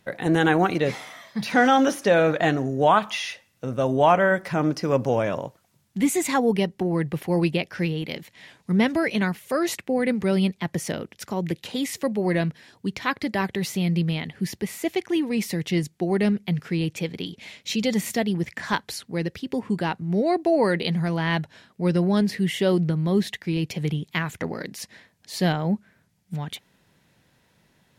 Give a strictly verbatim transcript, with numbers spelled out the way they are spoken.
And then I want you to turn on the stove and watch the water come to a boil. This is how we'll get bored before we get creative. Remember, in our first Bored and Brilliant episode, it's called The Case for Boredom, we talked to Doctor Sandy Mann, who specifically researches boredom and creativity. She did a study with cups where the people who got more bored in her lab were the ones who showed the most creativity afterwards. So, watch.